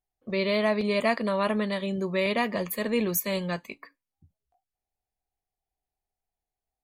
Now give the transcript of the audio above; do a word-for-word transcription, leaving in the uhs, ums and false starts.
Bere erabilerak nabarmen egin du behera galtzerdi luzeengatik.